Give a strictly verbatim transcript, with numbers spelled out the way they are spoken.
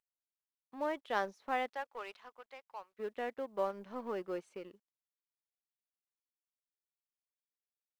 মই ট্ৰান্সফাৰ এটা কৰি থাকোঁতে কম্পিউটাৰটো বন্ধ হৈ গৈছিল।